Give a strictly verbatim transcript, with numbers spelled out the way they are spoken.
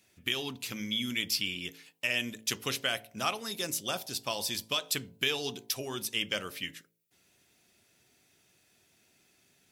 build community and to push back not only against leftist policies, but to build towards a better future.